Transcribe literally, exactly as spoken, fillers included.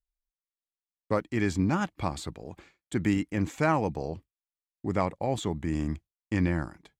But it is not possible to be infallible without also being inerrant.